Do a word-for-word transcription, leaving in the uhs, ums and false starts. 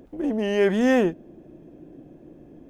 ไม่มีอะพี่